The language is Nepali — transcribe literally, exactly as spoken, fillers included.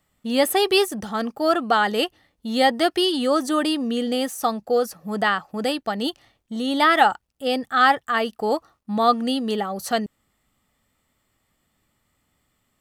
यसैबिच धनकोर बाले यद्यपि यो जोडी मिल्ने सङ्कोच हुँदाहुँदै पनि लीला र एनआरआईको मगनी मिलाउँछन्।